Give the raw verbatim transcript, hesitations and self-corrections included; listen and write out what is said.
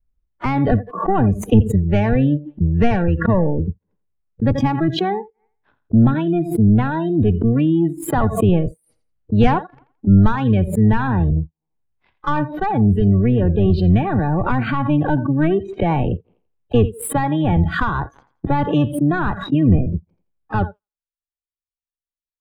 And of course it's very, very cold. The temperature? Minus nine degrees Celsius. Yep, minus nine. Our friends in Rio de Janeiro are having a great day. It's sunny and hot, but it's not humid. A